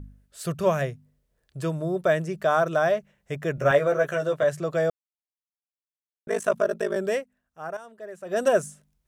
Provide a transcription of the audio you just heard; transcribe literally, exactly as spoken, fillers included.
सुठो आहे जो मूं पंहिंजी कार लाइ हिक ड्राइवरु रखण जो फ़ैसिलो कयो। वॾे सफ़र ते वेंदे आराम करे सघंदसि।